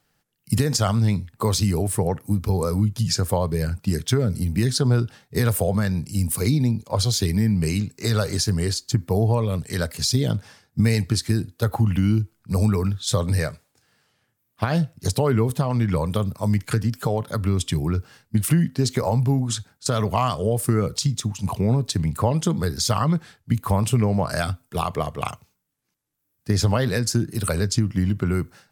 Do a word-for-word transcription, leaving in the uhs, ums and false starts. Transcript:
I den sammenhæng går C E O-fraud ud på at udgive sig for at være direktøren i en virksomhed eller formanden i en forening, og så sende en mail eller sms til bogholderen eller kasseren med en besked, der kunne lyde nogenlunde sådan her. Hej, jeg står i lufthavnen i London, og mit kreditkort er blevet stjålet. Mit fly, det skal ombookes, så er du rar at overføre ti tusind kroner til min konto med det samme. Mit kontonummer er bla bla bla. Det er som regel altid et relativt lille beløb,